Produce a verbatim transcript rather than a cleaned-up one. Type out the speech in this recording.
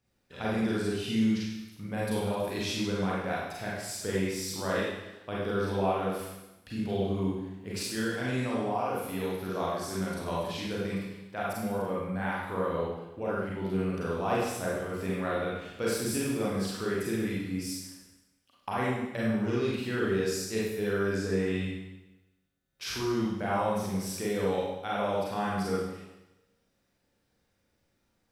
Yeah. I think there's a huge mental health issue in like that tech space, right? Like there's a lot of people who experience, I mean, in a lot of fields, there's obviously mental health issues. I think that's more of a macro, what are people doing with their lives type of a thing rather than, but specifically on this creativity piece, I am really curious if there is a true balancing scale at all times of